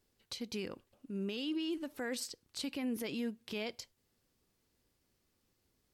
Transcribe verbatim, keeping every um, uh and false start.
to do. Maybe the first chickens that you get